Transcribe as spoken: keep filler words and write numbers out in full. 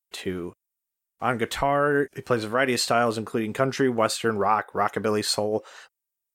too. On guitar, he plays a variety of styles, including country, western, rock, rockabilly, soul,